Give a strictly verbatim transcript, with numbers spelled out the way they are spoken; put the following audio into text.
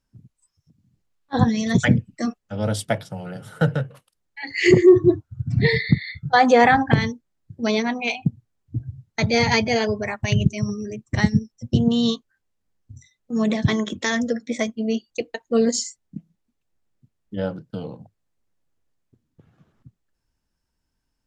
Alhamdulillah sih Respect. itu. Aku respect sama beliau. Wah, jarang kan. Kebanyakan kayak ada ada lah beberapa yang gitu yang menyulitkan. Tapi ini memudahkan kita untuk bisa lebih cepat lulus. Ya betul.